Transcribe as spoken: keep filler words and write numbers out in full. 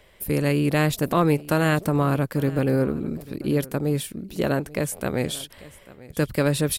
féle írás, tehát amit találtam, arra körülbelül írtam és jelentkeztem, és több-kevesebb